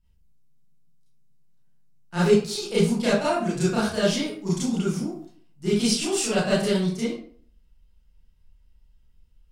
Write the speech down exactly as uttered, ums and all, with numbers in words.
Avec qui êtes-vous capable de partager autour de vous des questions sur la paternité ?